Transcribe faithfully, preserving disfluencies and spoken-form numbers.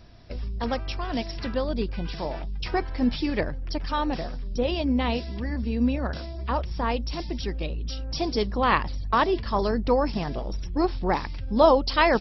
electronic stability control, trip computer, tachometer, day and night rear view mirror, outside temperature gauge, tinted glass, body color door handles, roof rack, low tire